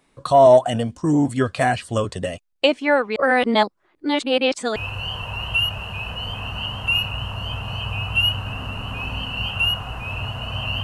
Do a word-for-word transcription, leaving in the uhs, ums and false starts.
call and improve your cash flow today. If you're a